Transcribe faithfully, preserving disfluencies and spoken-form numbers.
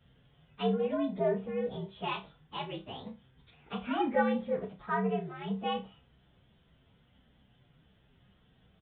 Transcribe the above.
I literally go through and check everything. I kind of go into it with a positive mindset.